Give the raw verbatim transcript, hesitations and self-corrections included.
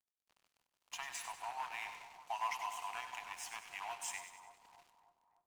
Često govorim ono što su rekli mi sveti oci,